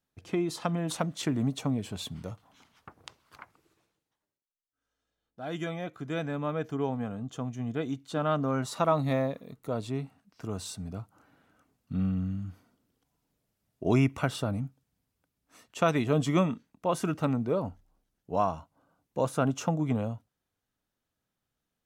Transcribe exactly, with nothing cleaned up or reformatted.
케이 삼일삼칠님이 청해 주셨습니다. 나이경의 그대 내 맘에 들어오면은 정준일의 있잖아 널 사랑해까지 들었습니다. 음, 오이팔사님. 차디, 전 지금 버스를 탔는데요. 와, 버스 안이 천국이네요.